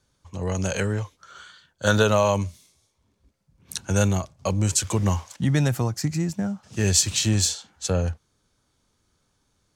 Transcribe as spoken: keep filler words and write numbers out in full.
around that area. And then um, and then uh, I moved to Goodna. You've been there for like six years now? Yeah, six years. So